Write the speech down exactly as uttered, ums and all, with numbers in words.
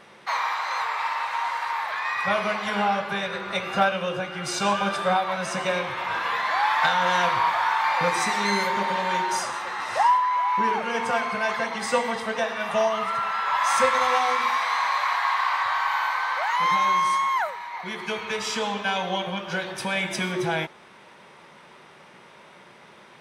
Melbourne, you have been incredible. Thank you so much for having us again. And um, we'll see you in a couple of weeks. We had a great time tonight. Thank you so much for getting involved, singing along. Because we've done this show now one hundred twenty-two times.